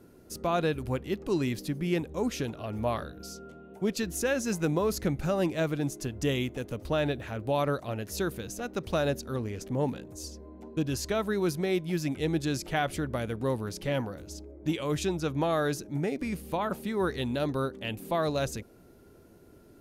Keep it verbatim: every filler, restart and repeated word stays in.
spotted what it believes to be an ocean on Mars, which it says is the most compelling evidence to date that the planet had water on its surface at the planet's earliest moments. The discovery was made using images captured by the rover's cameras. The oceans of Mars may be far fewer in number and far less